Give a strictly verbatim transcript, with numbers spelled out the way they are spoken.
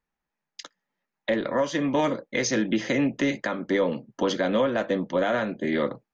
El Rosenborg es el vigente campeón, pues ganó la temporada anterior.